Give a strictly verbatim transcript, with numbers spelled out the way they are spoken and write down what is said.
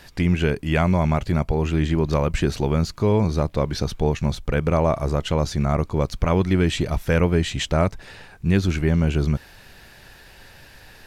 tým, že Jano a Martina položili život za lepšie Slovensko, za to, aby sa spoločnosť prebrala a začala si nárokovať spravodlivejší a férovejší štát. Dnes už vieme, že sme